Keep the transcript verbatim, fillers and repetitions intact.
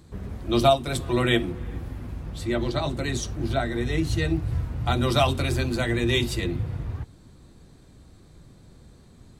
Nosaltres plorem. Si a vosaltres us agredeixen, a nosaltres ens agredeixen.